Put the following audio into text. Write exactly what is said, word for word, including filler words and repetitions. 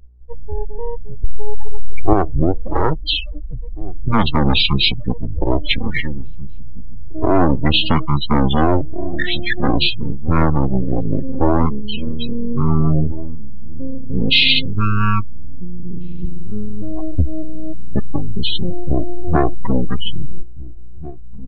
He's gonna see some different boxers. Alright, let's take these guys out. Just rest in the van, everyone will fight. You will sleep. Not go to sleep.